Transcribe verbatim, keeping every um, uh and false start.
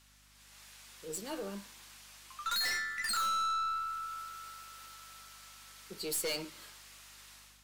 Here's another one. Would you sing